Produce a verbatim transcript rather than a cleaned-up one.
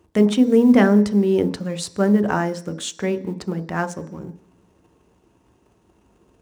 Then she leaned down to me until her splendid eyes looked straight into my dazzled one.